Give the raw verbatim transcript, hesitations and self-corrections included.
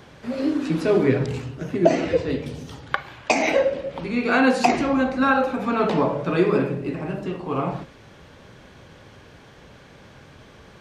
شي تسويها اكيد شيء دقيقه انا شي تسويها لا لا تحذف انا الكره ترى يوقف اذا حذفت الكره